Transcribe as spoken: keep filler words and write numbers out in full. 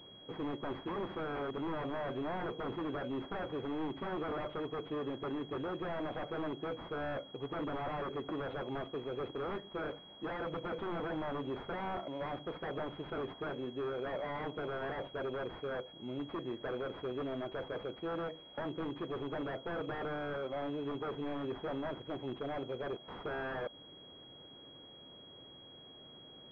Ultime constrânse, domnul nou adunare, Consiliul de Administrație, să numim Cengar, la absolut tot ce ne permite legea, în așa fel încât să putem demara efectiv, așa cum am spus, de acest proiect, iar după ce ne vom înregistra, am spus că avem și solicitări de altor orașe care vor să municipii, care vor să vină în această asociere. În principiu suntem de acord, dar am zis din tot să ne înregistrăm noi, să fim funcționali pe care să